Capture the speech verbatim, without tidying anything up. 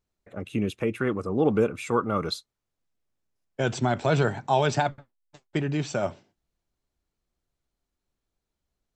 on Q News Patriot with a little bit of short notice. It's my pleasure. Always happy to do so.